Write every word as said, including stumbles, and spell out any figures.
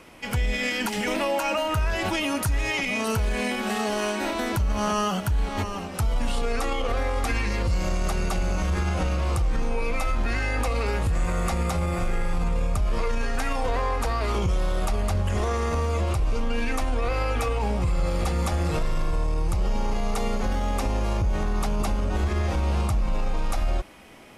You know I don't like when you tease me. You say you love me, you wanna be my friend. I give you all my love, girl, and then you run away.